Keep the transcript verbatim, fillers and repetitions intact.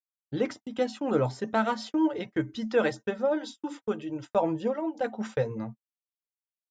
L'explication de leur séparation est que Peter Espevoll souffre d'une forme violente d'acouphènes.